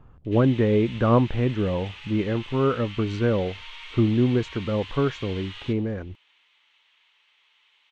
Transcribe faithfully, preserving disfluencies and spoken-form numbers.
One day, Dom Pedro, the Emperor of Brazil, who knew Mister Bell personally, came in.